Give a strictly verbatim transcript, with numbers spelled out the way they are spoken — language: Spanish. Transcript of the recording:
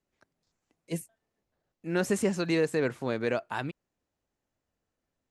Es, no sé si has olido ese perfume, pero a mí